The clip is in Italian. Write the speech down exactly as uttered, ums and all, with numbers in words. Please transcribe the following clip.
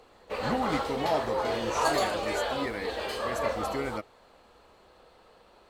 L'unico modo per riuscire a gestire questa questione da